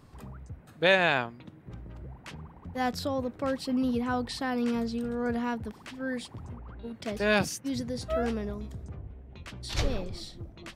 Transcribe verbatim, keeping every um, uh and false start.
Bam. That's all the parts I need. How exciting as you would have the first test. Yes. Use of this terminal. Space.